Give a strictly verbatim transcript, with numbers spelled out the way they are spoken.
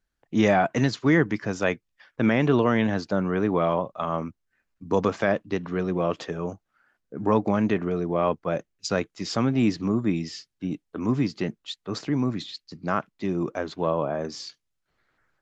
Yeah, and it's weird because like The Mandalorian has done really well. Um, Boba Fett did really well too. Rogue One did really well, but it's like the- some of these movies, the the movies didn't, those three movies just did not do as well as